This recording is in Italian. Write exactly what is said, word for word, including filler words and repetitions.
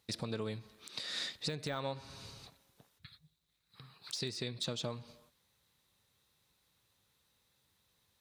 risponde lui. Ci sentiamo. Sì, sì, ciao ciao.